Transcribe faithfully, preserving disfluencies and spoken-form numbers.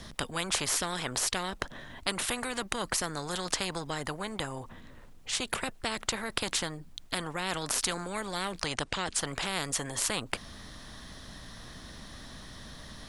But when she saw him stop and finger the books on the little table by the window, she crept back to her kitchen and rattled still more loudly the pots and pans in the sink.